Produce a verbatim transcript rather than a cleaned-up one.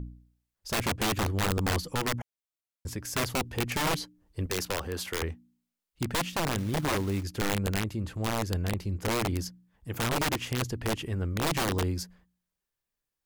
Satchel Paige was one of the most overpowered and successful pitchers in baseball history. He pitched in the Negro Leagues during the nineteen twenties and nineteen thirties, and finally got a chance to pitch in the major leagues